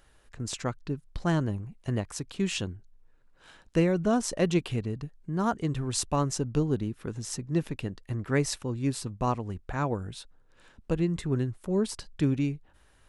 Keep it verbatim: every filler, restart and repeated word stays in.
constructive planning, and execution. They are thus educated not into responsibility for the significant and graceful use of bodily powers, but into an enforced duty